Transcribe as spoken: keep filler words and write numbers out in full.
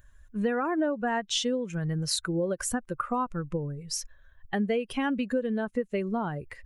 There are no bad children in the school except the Cropper boys, and they can be good enough if they like.